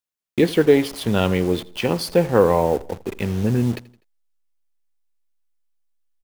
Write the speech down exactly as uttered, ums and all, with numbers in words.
Yesterday's tsunami was just a herald of the imminent